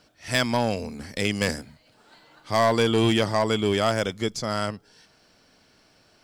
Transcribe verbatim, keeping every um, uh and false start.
Hamon. Amen. Hallelujah. Hallelujah. I had a good time